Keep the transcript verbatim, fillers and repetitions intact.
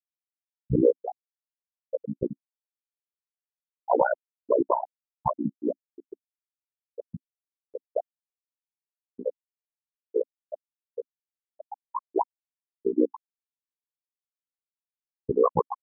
เอาไว้ไว้ต่อพอดีเสียเดี๋ยว